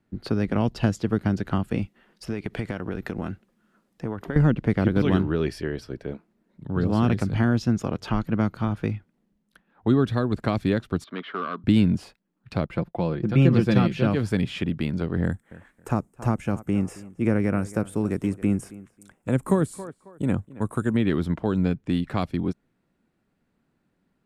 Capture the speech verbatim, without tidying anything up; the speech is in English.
so they could all test different kinds of coffee, so they could pick out a really good one. They worked very hard to pick out People a good one. Really seriously too. Real a lot seriously. of comparisons, a lot of talking about coffee. We worked hard with coffee experts to make sure our beans are top shelf quality. The don't beans give us are any, top shelf. Don't give us any shitty beans over here. Top top, top shelf top beans. beans. You got to get on a step stool to get these beans. And of course, you know, we're Crooked Media. It was important that the coffee was